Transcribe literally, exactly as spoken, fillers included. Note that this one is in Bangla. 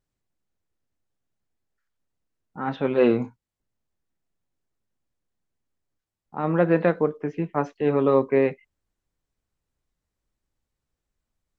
আসলে আমরা যেটা করতেছি ফার্স্টে হলো ওকে